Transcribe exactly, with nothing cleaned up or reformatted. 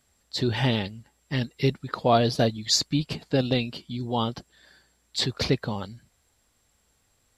to hang, and it requires that you speak the link you want to click on.